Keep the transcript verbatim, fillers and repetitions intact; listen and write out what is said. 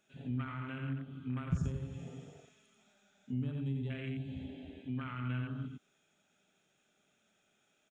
maanan marché menn njaay maanan